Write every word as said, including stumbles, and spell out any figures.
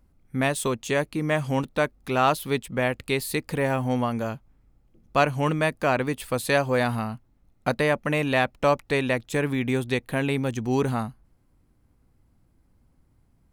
ਮੈਂ ਸੋਚਿਆ ਕਿ ਮੈਂ ਹੁਣ ਤੱਕ ਕਲਾਸ ਵਿੱਚ ਬੈਠ ਕੇ ਸਿੱਖ ਰਿਹਾ ਹੋਵਾਂਗਾ, ਪਰ ਹੁਣ ਮੈਂ ਘਰ ਵਿੱਚ ਫਸਿਆ ਹੋਇਆ ਹਾਂ ਅਤੇ ਆਪਣੇ ਲੈਪਟਾਪ 'ਤੇ ਲੈਕਚਰ ਵੀਡੀਓਜ਼ ਦੇਖਣ ਲਈ ਮਜਬੂਰ ਹਾਂ।